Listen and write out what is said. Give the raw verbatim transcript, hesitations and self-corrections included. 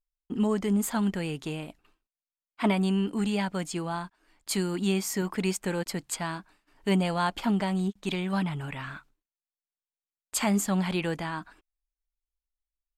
모든 성도에게 하나님 우리 아버지와 주 예수 그리스도로 조차 은혜와 평강이 있기를 원하노라. 찬송하리로다.